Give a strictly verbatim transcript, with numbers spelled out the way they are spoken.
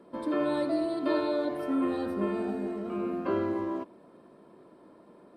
Dragging up forever.